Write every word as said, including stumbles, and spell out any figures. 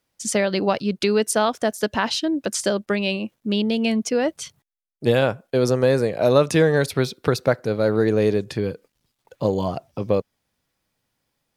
necessarily what you do itself that's the passion, but still bringing meaning into it. Yeah, it was amazing. I loved hearing her pers- perspective. I related to it a lot about